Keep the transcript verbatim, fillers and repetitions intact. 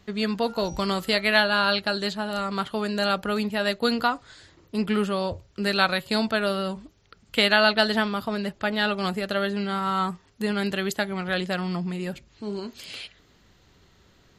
Bien poco, conocía que era la alcaldesa más joven de la provincia de Cuenca, incluso de la región, pero que era la alcaldesa más joven de España lo conocí a través de una, de una entrevista que me realizaron unos medios. Uh-huh.